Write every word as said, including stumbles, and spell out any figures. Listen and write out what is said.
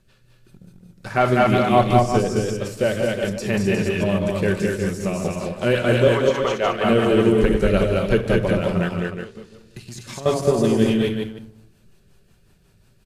having the opposite effect intended on the character in this novel. I, I know what you're pointing out. I never really picked that up. I picked up on that. He's constantly